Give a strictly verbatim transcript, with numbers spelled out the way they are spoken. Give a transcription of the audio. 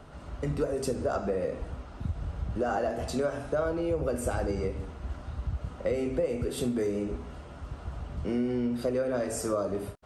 انت وحده كذابه. لا لا تحكي لي واحد ثاني ومغلسه علي. اي مبين كل شي مبين. امم خلي وين هاي السوالف.